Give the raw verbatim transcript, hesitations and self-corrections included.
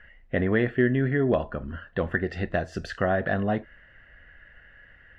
Anyway, if you're new here, welcome. Don't forget to hit that subscribe and like.